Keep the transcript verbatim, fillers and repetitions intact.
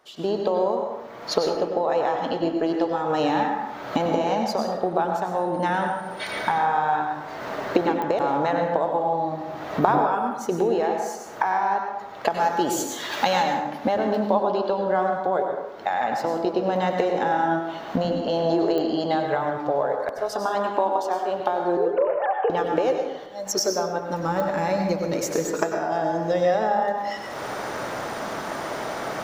dito. So, ito po ay aking ipiprito mamaya. And then, so ano po ba ang sahog ng uh, pinakbet? Uh, meron po akong bawang, sibuyas, at kamatis. Ayan, meron din po ako ditong ground pork. Ayan, so, titingnan natin ang uh, made in U A E na ground pork. So, samahan niyo po ako sa aking pagluluto pinakbet. So, salamat naman ay hindi ako na-stress sa kalaan. Ayan.